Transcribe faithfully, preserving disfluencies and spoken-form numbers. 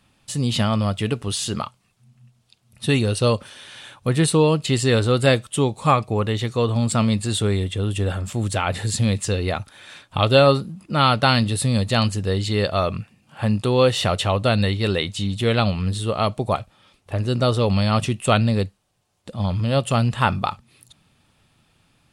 是你想要的吗？绝对不是嘛。所以有时候我就说，其实有时候在做跨国的一些沟通上面，之所以有时候觉得很复杂，就是因为这样。好的，那当然就是因为有这样子的一些呃很多小桥段的一个累积，就会让我们是说啊，不管，反正到时候我们要去钻那个，哦，我们要钻探吧。